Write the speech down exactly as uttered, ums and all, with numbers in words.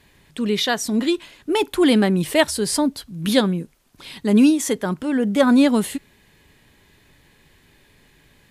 Tous les chats sont gris, mais tous les mammifères se sentent bien mieux. La nuit, c'est un peu le dernier refuge.